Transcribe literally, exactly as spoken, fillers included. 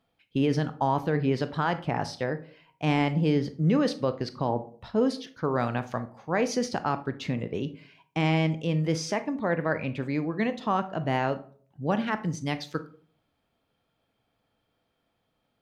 He is an author. He is a podcaster. And his newest book is called Post-Corona, From Crisis to Opportunity. And in this second part of our interview, we're going to talk about what happens next for